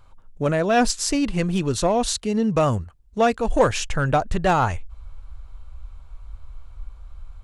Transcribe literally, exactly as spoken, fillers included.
When I last seed him he was all skin and bone, like a horse turned out to die.